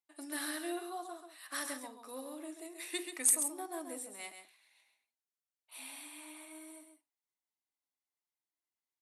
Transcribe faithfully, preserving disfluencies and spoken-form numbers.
なるほど。あ、でもゴールデンウィークそんななんですね。へえ。